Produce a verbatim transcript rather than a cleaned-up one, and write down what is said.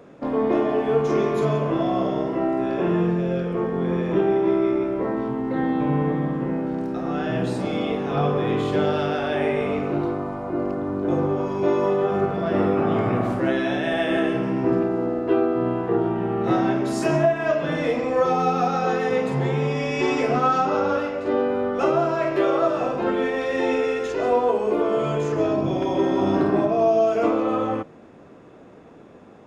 All your dreams are on their way. I see how they shine. Oh, my new friend, I'm sailing right behind, like a bridge over troubled water.